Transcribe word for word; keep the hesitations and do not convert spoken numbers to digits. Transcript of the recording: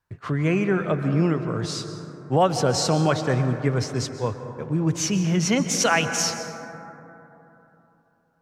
The creator of the universe loves us so much that he would give us this book, that we would see his insights.